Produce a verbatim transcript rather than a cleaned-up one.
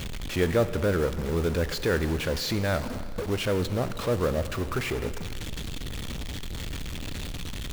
She had got the better of me with a dexterity which I see now, but which I was not clever enough to appreciate it.